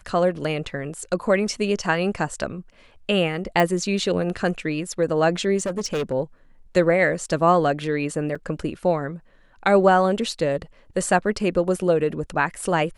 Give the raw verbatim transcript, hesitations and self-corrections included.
colored lanterns, according to the Italian custom, and, as is usual in countries where the luxuries of the table, the rarest of all luxuries in their complete form, are well understood, the supper table was loaded with wax lights